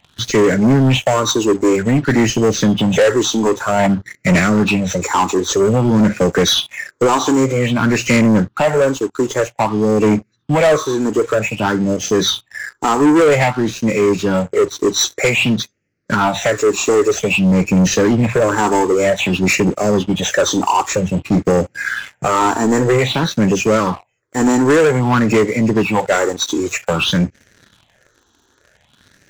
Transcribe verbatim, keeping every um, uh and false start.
to immune responses would be reproducible symptoms every single time an allergen is encountered, so we really want to focus. We also need to use an understanding of prevalence or pretest probability. What else is in the differential diagnosis? Uh, we really have reached an age of it's, it's patient-centered, uh, shared decision-making, so even if we don't have all the answers, we should always be discussing options with people. Uh, and then reassessment as well. And then really we want to give individual guidance to each person.